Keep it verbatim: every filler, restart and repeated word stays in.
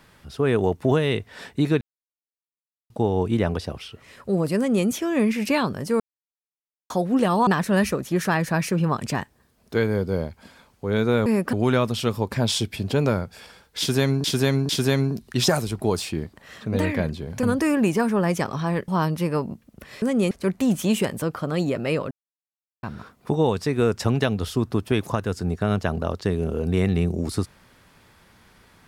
所以我不会一个过一两个小时。我觉得年轻人是这样的，就是好无聊啊，拿出来手机刷一刷视频网站。对对对，我觉得无聊的时候看视频真的时间时间时间一下子就过去，就那种感觉。可能对于李教授来讲的话，话这个那年就是地级选择可能也没有。不过我这个成长的速度最快就是你刚刚讲到这个年龄五十